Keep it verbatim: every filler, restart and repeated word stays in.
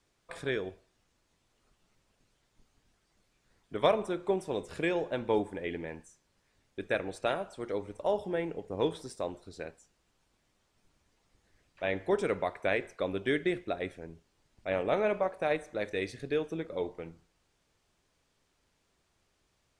Grill. De warmte komt van het grill- en bovenelement. De thermostaat wordt over het algemeen op de hoogste stand gezet. Bij een kortere baktijd kan de deur dicht blijven. Bij een langere baktijd blijft deze gedeeltelijk open.